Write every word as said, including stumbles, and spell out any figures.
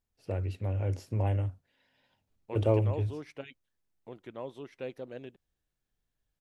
sage ich mal, als Miner. Und Und darum genau so geht's. steigt, und genau so steigt am Ende